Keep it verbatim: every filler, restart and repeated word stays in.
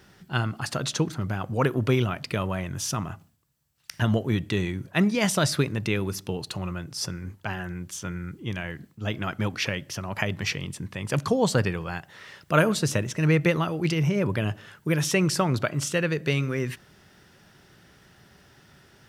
um, I started to talk to them about what it will be like to go away in the summer and what we would do. And yes, I sweetened the deal with sports tournaments and bands and, you know, late night milkshakes and arcade machines and things. Of course I did all that. But I also said it's going to be a bit like what we did here. We're going to we're going to sing songs, but instead of it being with